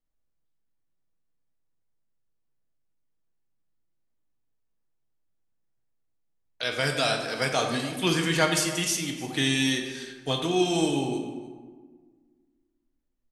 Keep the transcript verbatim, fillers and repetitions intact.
É verdade, é verdade. Inclusive, eu já me senti sim, porque quando